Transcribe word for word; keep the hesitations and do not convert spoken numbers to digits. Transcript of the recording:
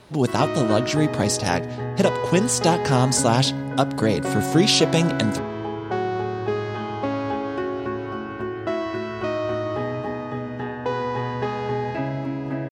But without the luxury price tag. Hit up quince.com slash upgrade for free shipping and... Th-